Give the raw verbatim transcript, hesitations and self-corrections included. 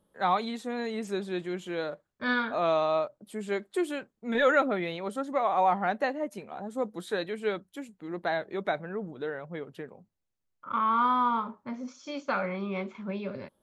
然后医生的意思是就是，嗯呃，就是就是没有任何原因。我说是不是我好像戴太紧了？他说不是，就是就是比如说百有百分之五的人会有这种。哦，那是稀少人员才会有的。